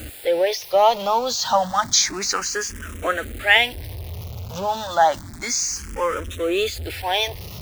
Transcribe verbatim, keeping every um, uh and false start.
They waste God knows how much resources on a prank room like this for employees to find